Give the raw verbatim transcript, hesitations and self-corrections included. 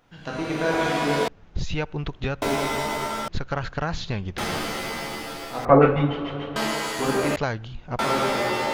tapi kita siap untuk jatuh sekeras-kerasnya gitu. Apa lebih worth it lagi? Apa